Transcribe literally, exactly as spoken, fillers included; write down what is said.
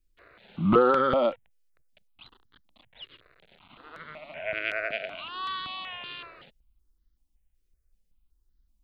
Bleh.